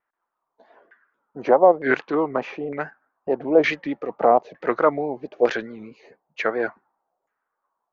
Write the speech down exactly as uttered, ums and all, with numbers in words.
Java Virtual Machine je důležitý pro práci programů vytvořených v Javě.